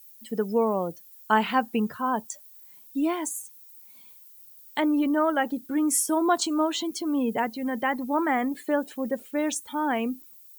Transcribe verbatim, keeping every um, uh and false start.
to the world. I have been caught. Yes. And, you know, like it brings so much emotion to me that, you know, that woman felt for the first time